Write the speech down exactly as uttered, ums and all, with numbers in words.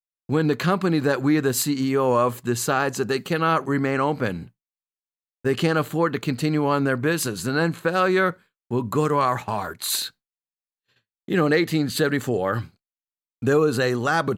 when the company that we are the C E O of decides that they cannot remain open. They can't afford to continue on their business. And then failure will go to our hearts. You know, in eighteen seventy-four, there was a laboratory